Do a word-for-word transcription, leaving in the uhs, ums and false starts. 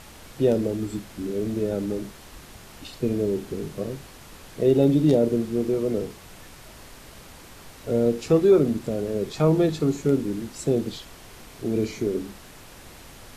Bir yandan müzik dinliyorum, bir yandan işlerine bakıyorum falan. Eğlenceli, yardımcı oluyor bana. Ee, çalıyorum bir tane, evet. Çalmaya çalışıyorum diyeyim. İki senedir uğraşıyorum.